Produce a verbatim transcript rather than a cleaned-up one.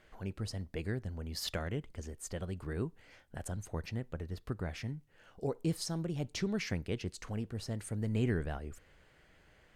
twenty percent bigger than when you started because it steadily grew. That's unfortunate, but it is progression. Or if somebody had tumor shrinkage, it's twenty percent from the nadir value.